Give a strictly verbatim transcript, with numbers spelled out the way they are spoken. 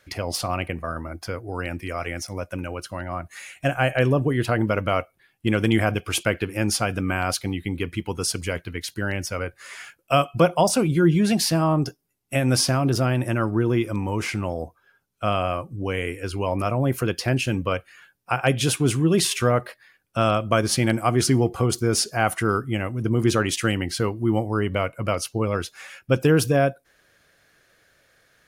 retail Sonic environment to orient the audience and let them know what's going on. And I, I love what you're talking about, about, you know, then you had the perspective inside the mask and you can give people the subjective experience of it. Uh, but also you're using sound and the sound design in a really emotional uh, way as well, not only for the tension, but I, I just was really struck uh, by the scene. And obviously we'll post this after, you know, the movie's already streaming, so we won't worry about, about spoilers, but there's that